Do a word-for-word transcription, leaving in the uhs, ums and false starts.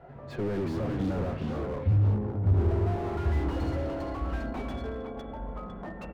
to really something that